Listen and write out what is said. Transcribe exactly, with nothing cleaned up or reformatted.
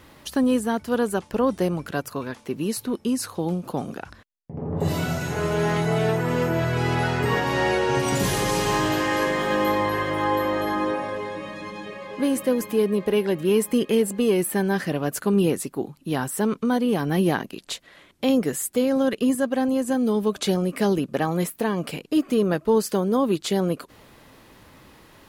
Puštanje iz zatvora za prodemokratskog aktivistu iz Hong Konga. Vi ste uz tjedni pregled vijesti S B S-a na hrvatskom jeziku. Ja sam Marijana Jagić. Angus Taylor izabran je za novog čelnika liberalne stranke i time postao novi čelnik